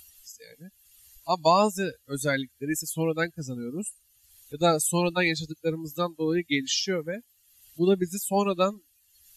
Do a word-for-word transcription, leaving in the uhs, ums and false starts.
yani. Ama bazı özellikleri ise sonradan kazanıyoruz. Ya da sonradan yaşadıklarımızdan dolayı gelişiyor ve bu da bizi sonradan